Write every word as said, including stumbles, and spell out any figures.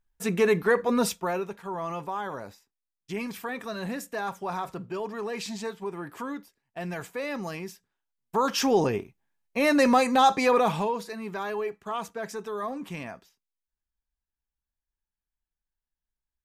to get a grip on the spread of the coronavirus. James Franklin and his staff will have to build relationships with recruits and their families virtually, and they might not be able to host and evaluate prospects at their own camps.